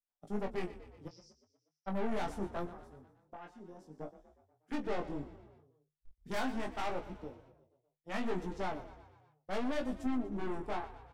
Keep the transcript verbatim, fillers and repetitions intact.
အထူးသဖြင့်အမေရိကဆူတောင်းပါရှိလဲဆိုတော့ခရစ်တော်ကိုဘုရားရှင်သားတော်ဖြစ်တယ်။ဘုရားယုံကြည်ကြတယ်။ဒါပေမဲ့တချို့လူတွေက